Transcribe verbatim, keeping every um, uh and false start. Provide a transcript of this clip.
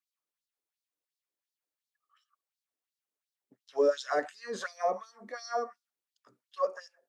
Pues aquí en Salamanca, to-